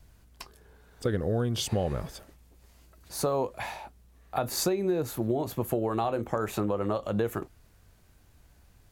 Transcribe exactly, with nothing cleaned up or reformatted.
It's like an orange smallmouth. So I've seen this once before, not in person, but a, a different